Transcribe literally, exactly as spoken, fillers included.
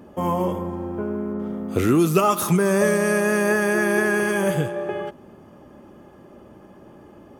رو زخمه